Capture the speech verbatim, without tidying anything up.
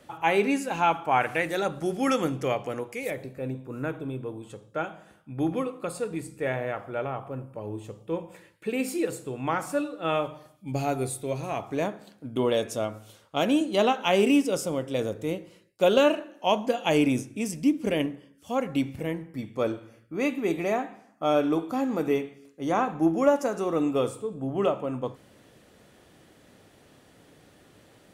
Iris हा part आहे ज्याला बुबुळ म्हणतो आपण. ओके, या ठिकाणी पुन्हा तुम्ही बघू शकता बुबुळ कसं दिसते आहे आपल्याला आपण पाहू शकतो. फ्लेसी असतो, मासल भाग असतो हा आपल्या डोळ्याचा आणि याला आयरिस असं म्हटलं जाते. Colour of the iris is different for different people. वेगवेगळ्या लोकांमध्ये या बुबुळाचा जो रंग असतो, बुबुळ आपण बघतो